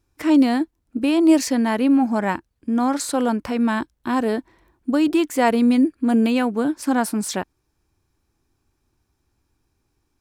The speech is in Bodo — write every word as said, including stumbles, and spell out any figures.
खायनो बे नेरसोनारि महरा नर्स सलन्थाइमा आरो बैदिक जारिमिन मोन्नैयावबो सरासनस्रा।